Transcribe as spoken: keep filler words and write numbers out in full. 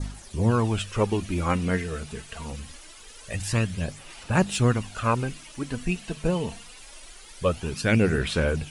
Laura was troubled beyond measure at their tone, and said that that sort of comment would defeat the bill. But the senator said,